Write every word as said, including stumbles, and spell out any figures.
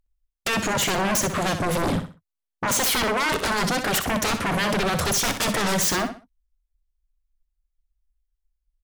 Éventuellement, ça pouvait convenir. En session de rouge, il m'a dit que je comptais pour rendre l'entretien intéressant.